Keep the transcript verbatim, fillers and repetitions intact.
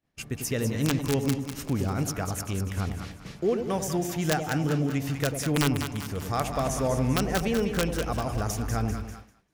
speziell in engen Kurven früher ans Gas gehen kann. Und noch so viele andere Modifikationen, die für Fahrspaß sorgen, man erwähnen könnte, aber auch lassen kann.